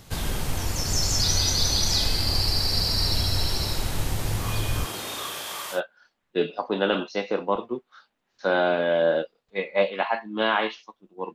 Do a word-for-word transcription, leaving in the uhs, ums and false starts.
بحكم ان انا مسافر برضو، ف الى حد ما عايش فتره غربه.